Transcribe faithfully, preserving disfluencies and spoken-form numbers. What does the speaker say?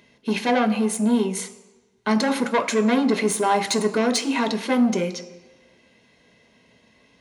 He fell on his knees and offered what remained of his life to the God he had offended.